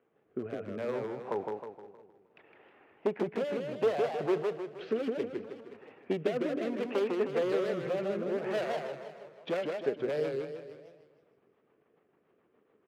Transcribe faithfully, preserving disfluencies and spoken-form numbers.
who have no hope. He compares death with sleeping. He doesn't indicate that they are in heaven or hell, just that they